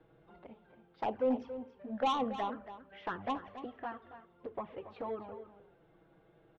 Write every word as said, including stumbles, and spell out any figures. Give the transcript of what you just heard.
Și atunci gazda și-a dat fica după feciorul